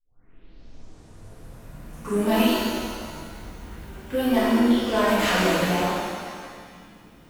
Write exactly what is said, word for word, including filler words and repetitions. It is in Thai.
รู้ไหมเรื่องนั้นอีกรายข่าวใหญ่ไปแล้ว